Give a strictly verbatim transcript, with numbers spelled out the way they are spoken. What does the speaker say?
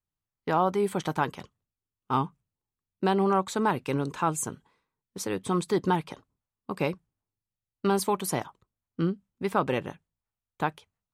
Ja, det är ju första tanken. Ja. Men hon har också märken runt halsen. Det ser ut som strypmärken. Okej. Okay. Men svårt att säga. Mm, vi förbereder. Tack.